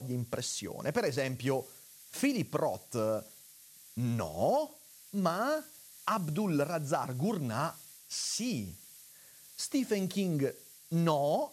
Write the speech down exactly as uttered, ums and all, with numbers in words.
di impressione. Per esempio, Philip Roth, no, ma Abdul Razzaq Gurnah, sì. Stephen King, no,